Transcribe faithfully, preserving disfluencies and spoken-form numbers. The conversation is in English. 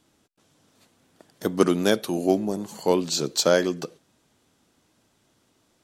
A brunette woman holds a child